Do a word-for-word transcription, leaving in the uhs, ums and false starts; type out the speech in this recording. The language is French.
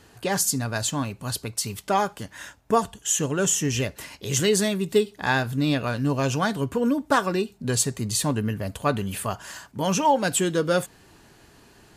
podcast Innovation et Prospective Talk porte sur le sujet. Et je les ai invités à venir nous rejoindre pour nous parler de cette édition deux mille vingt-trois de l'I F A. Bonjour Mathieu Deboeuf.